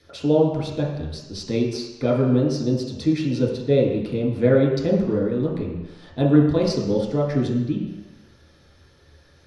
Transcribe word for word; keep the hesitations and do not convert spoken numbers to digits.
long perspectives, the states, governments, and institutions of today became very temporary looking and replaceable structures indeed.